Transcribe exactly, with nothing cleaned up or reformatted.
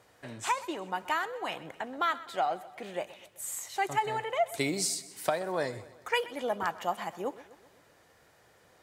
Heddiw mae gan Wyn ymadrodd grêt. Shall I tell okay. you what it is? Please, fire away. Great little ymadrodd heddiw.